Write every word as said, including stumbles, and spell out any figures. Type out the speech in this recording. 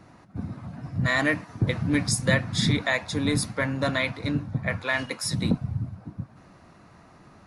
Nanette admits that she actually spent the night in Atlantic City.